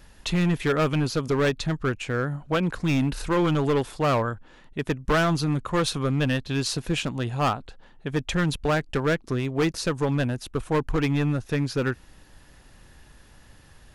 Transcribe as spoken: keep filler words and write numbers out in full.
ten. If your oven is of the right temperature, when cleaned, throw in a little flour. If it browns in the course of a minute, it is sufficiently hot. If it turns black directly, wait several minutes before putting in the things that are